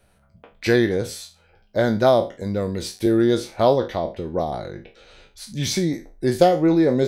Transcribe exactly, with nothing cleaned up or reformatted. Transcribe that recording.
Jadis end up in their mysterious helicopter ride. You see, is that really a